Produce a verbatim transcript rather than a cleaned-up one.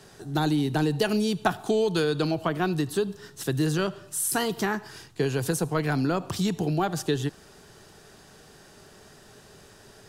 Dans les, dans les derniers parcours de, de mon programme d'études, ça fait déjà cinq ans que je fais ce programme-là. Priez pour moi parce que j'ai